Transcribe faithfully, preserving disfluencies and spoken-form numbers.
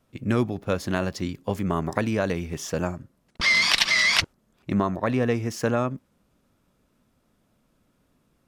noble personality of Imam Ali alayhi salam. Imam Ali alayhi salam